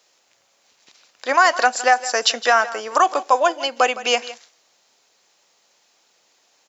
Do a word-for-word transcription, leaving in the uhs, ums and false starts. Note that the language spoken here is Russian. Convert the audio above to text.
Прямая трансляция чемпионата Европы по вольной борьбе.